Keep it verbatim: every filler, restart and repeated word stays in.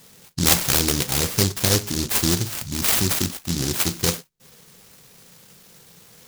Nach einem Aufenthalt in Fürth widmen sich die Musiker